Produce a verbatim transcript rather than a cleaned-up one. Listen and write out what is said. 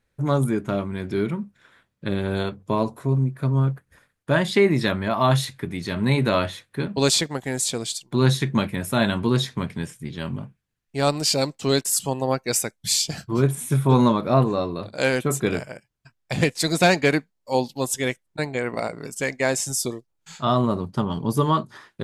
Olmaz diye tahmin ediyorum. Ee, balkon yıkamak. Ben şey diyeceğim ya, A şıkkı diyeceğim. Neydi A şıkkı? Bulaşık makinesi çalıştırmak. Bulaşık makinesi. Aynen, bulaşık makinesi diyeceğim ben. Yanlış abi. Tuvaleti sifonlamak yasakmış. Tuvalet sifonlamak. Allah Allah. Çok Evet. garip. e, Evet çünkü sen garip olması gerektiğinden garip abi. Sen gelsin sorun. Anladım, tamam. O zaman